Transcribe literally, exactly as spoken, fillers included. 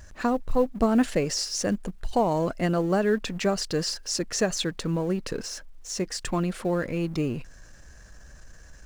How Pope Boniface sent the Paul and a letter to Justus, successor to Mellitus, six twenty-four A D